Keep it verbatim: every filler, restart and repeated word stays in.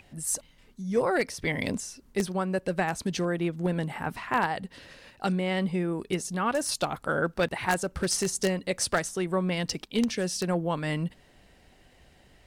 Your experience is one that the vast majority of women have had. A man who is not a stalker, but has a persistent, expressly romantic interest in a woman.